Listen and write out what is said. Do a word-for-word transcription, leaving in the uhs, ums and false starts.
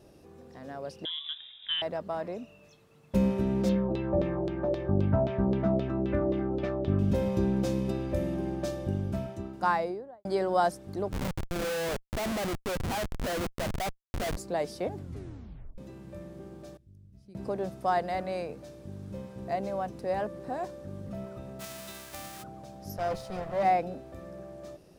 and I was sad about it. Caillou Angel was looking for somebody to help her with the back translation. She couldn't find any anyone to help her, so she rang